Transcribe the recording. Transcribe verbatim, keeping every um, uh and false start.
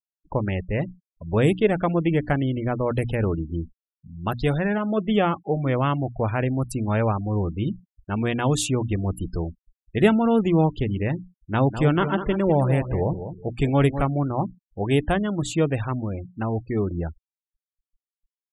komete, mbũĩkĩre kamũthige kanini gathondeke rũrigi. Makĩoherera mũthia ũmwe wa mũkwa harĩ mũting'oe wa mũrũthi na mwena ũcio ũngĩ mũtitũ. Rĩrĩa mũrũthi wokĩrire na ũkĩona atĩ nĩ wohetwo, ũkĩng'ũrĩka mũno, ũgĩĩta nyamũ ciothe hamwe na ũkĩũria,